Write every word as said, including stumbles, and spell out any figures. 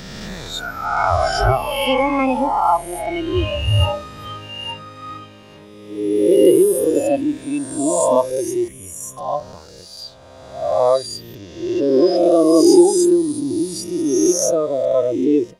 Garantiert.